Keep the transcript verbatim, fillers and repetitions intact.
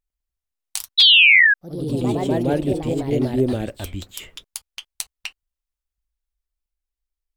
Odiechieng' mar jopuonjre en dwe mar abich.